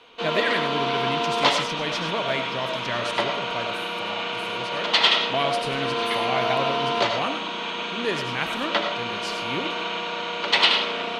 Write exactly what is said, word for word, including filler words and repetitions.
Now they're in a little bit of an interesting situation as well. They drafted Jarvis Walker to play the four, sorry. Miles Turner's at the five, Halliburton's at the one. Then there's Mathurin, then there's Hield.